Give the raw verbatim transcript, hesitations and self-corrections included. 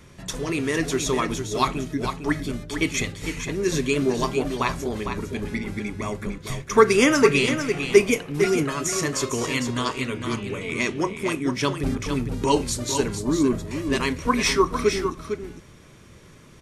twenty minutes or so, I was walking through the freaking kitchen. I think this is a game where a lot more platforming would have been really, really welcome. Toward the end of the game, they get really nonsensical and not in a good way. At one point, you're jumping between boats instead of roofs that I'm pretty sure couldn't...